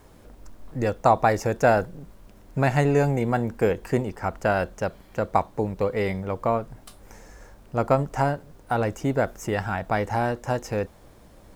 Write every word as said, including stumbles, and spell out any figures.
เดี๋ยวต่อไปเชิญจะไม่ให้เรื่องนี้มันเกิดขึ้นอีกครับจะจะจะปรับปรุงตัวเองแล้วก็แล้วก็ถ้าอะไรที่แบบเสียหายไปถ้าถ้าเชิญ